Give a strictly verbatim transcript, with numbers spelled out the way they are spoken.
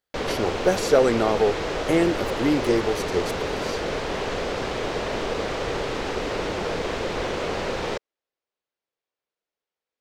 best-selling novel, Anne of Green Gables takes place.